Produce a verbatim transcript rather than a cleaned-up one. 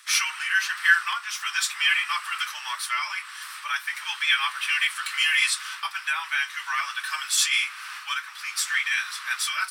showed leadership here, not just for this community, not for the Comox Valley, but I think it will be an opportunity for communities up and down Vancouver Island to come and see what a complete street is. And so that's